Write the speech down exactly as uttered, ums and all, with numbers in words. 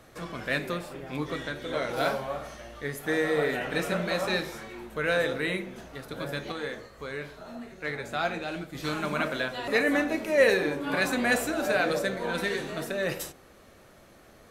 Contentos, muy contentos la verdad. Este, trece meses fuera del ring y estoy contento de poder regresar y darle a mi afición una buena pelea. Ten en mente que trece meses, o sea, no sé, no sé, no sé.